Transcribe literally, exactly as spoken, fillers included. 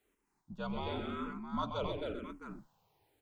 jama magal